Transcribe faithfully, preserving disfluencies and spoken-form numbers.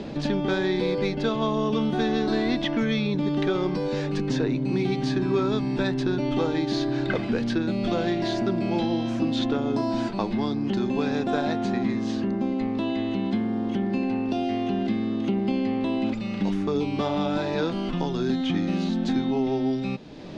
Tin baby doll and village green had come to take me to a better place, a better place than Walthamstow. I wonder where that is. Offer my apologies to all.